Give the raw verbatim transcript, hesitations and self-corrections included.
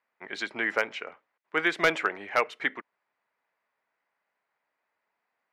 is his new venture. With his mentoring, he helps people